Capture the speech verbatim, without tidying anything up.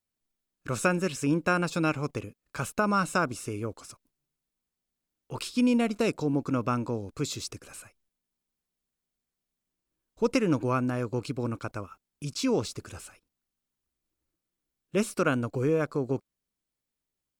ロサンゼルスインターナショナルホテルカスタマーサービスへようこそ。お聞きになりたい項目の番号をプッシュしてください。ホテルのご案内をご希望の方はいちを押してください。レストランのご予約をご